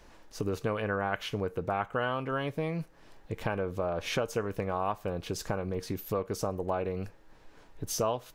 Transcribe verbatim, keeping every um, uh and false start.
so there's no interaction with the background or anything. It kind of uh, shuts everything off, and it just kind of makes you focus on the lighting itself.